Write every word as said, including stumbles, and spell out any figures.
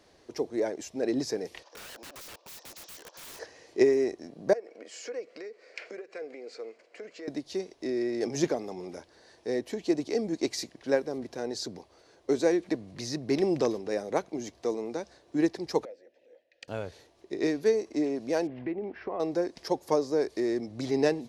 Çok yani üstünden elli sene. Ee, ben sürekli üreten bir insanım. Türkiye'deki e, müzik anlamında. E, Türkiye'deki en büyük eksikliklerden bir tanesi bu. Özellikle bizi benim dalımda yani rock müzik dalında üretim çok az yapılıyor. Evet. E, ve e, yani benim şu anda çok fazla e, bilinen